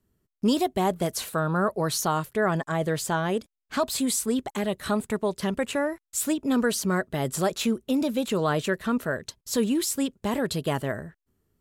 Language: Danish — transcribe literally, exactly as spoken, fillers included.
Need a bed that's firmer or softer on either side? Helps you sleep at a comfortable temperature? Sleep Number Smart Beds let you individualize your comfort, so you sleep better together.